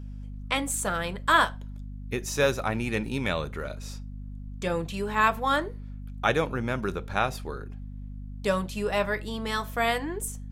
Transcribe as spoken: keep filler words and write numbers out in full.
and sign up. It says I need an email address. Don't you have one? I don't remember the password. Don't you ever email friends?